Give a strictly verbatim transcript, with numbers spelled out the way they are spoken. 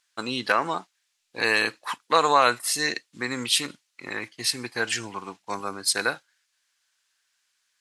iyiydi ama e, Kurtlar Vadisi benim için e, kesin bir tercih olurdu bu konuda mesela.